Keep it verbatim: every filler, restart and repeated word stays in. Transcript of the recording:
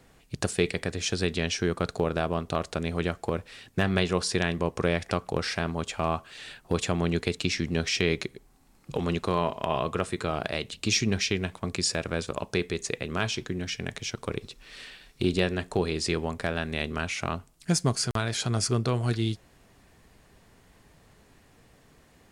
itt a fékeket és az egyensúlyokat kordában tartani, hogy akkor nem megy rossz irányba a projekt, akkor sem, hogyha, hogyha mondjuk egy kis ügynökség, mondjuk a, a grafika egy kis ügynökségnek van kiszervezve, a pé pé cé egy másik ügynökségnek, és akkor így, így ennek kohézióban kell lenni egymással. Ez maximálisan azt gondolom, hogy így